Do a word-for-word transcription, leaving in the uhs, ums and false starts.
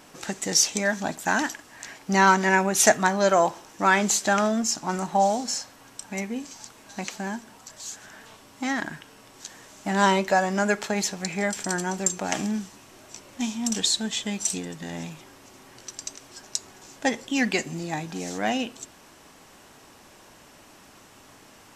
Put this here like that. Now and then I would set my little rhinestones on the holes, maybe, like that. Yeah. And I got another place over here for another button. My hands are so shaky today. But you're getting the idea, right?